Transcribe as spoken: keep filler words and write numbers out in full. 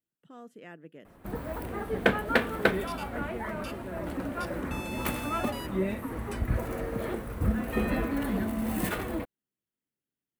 Policy advocate. Yeah.